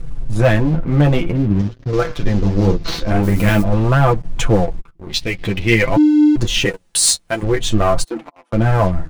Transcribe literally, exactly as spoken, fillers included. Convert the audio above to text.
Then many Indians collected in the woods and began a loud talk which they could hear on the ships, and which lasted half an hour.